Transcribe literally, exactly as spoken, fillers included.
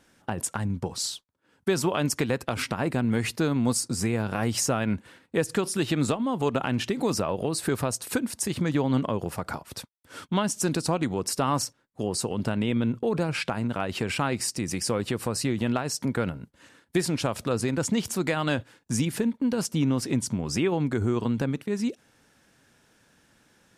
als ein Bus. Wer so ein Skelett ersteigern möchte, muss sehr reich sein. Erst kürzlich im Sommer wurde ein Stegosaurus für fast fünfzig Millionen Euro verkauft. Meist sind es Hollywood-Stars, große Unternehmen oder steinreiche Scheichs, die sich solche Fossilien leisten können. Wissenschaftler sehen das nicht so gerne. Sie finden, dass Dinos ins Museum gehören, damit wir sie